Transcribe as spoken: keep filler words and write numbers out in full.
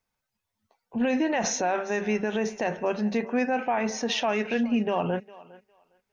Flwyddyn nesaf fe fydd yr Eisteddfod yn digwydd ar faes y Sioe Frenhinol yn